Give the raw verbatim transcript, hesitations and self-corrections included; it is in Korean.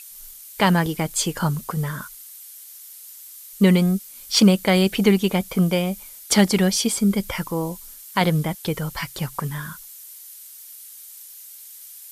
까마귀같이 검구나. 눈은 시냇가의 비둘기 같은데 젖으로 씻은 듯하고 아름답게도 바뀌었구나.